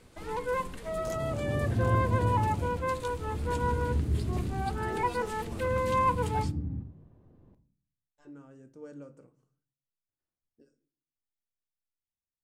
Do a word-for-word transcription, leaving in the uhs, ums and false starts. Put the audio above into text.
Ah, no, yo tuve el otro.